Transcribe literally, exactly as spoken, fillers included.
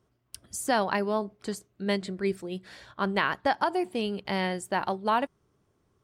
So I will just mention briefly on that. The other thing is that a lot of